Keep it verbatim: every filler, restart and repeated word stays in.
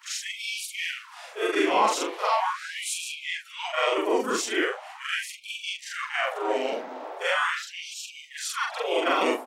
And the awesome Power Rangers out of Overseer. But if you need to, after all, there is also a acceptable amount of